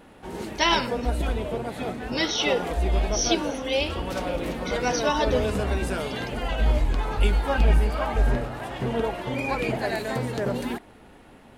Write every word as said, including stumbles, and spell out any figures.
Dame, monsieur, si vous voulez, je vais m'asseoir à dos.